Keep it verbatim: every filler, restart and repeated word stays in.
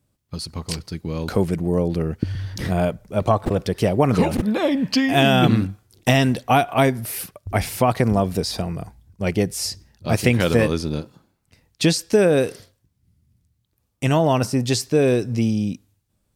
Post-apocalyptic world. COVID world or uh, apocalyptic. Yeah, one of the COVID nineteen. Um, and I I've, I fucking love this film though. Like it's, That's I think incredible, that isn't it? Just the, in all honesty, just the, the,